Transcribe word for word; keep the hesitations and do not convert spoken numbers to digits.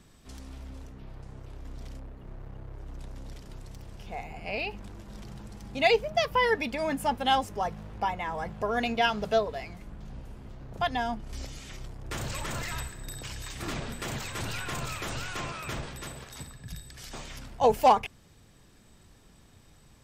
Okay. You know, you think that fire would be doing something else like by now, like burning down the building. But no. Oh, fuck.